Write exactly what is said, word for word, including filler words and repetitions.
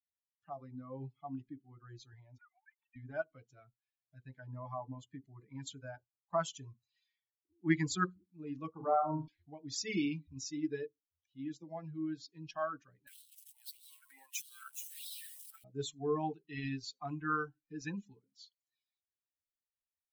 probably know how many people would raise their hands. I won't make you do that, but uh, I think I know how most people would answer that question. We can certainly look around what we see and see that he is the one who is in charge right now. He is going to be in charge. Uh, this world is under his influence.